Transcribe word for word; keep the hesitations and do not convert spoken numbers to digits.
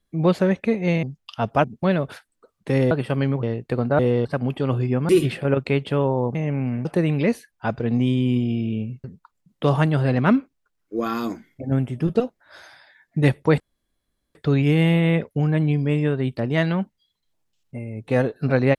Vos sabés que, eh, aparte, bueno, te, que yo a mí me, eh, te contaba que me gustan mucho los idiomas y Sí, yo lo que he hecho en parte de inglés, aprendí dos años de alemán wow. en un instituto, después estudié un año y medio de italiano, eh, que en realidad